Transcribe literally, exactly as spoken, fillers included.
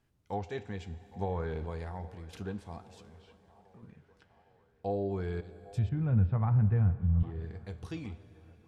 Aarhus Statsgymnasium, hvor, øh, hvor jeg jo blev student fra i sommer. Okay. Og øh, til Sydlandet, så var han der i øh, april